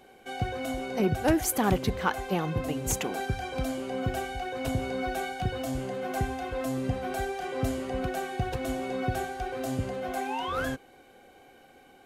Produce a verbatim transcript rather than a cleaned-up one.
They both started to cut down the beanstalk.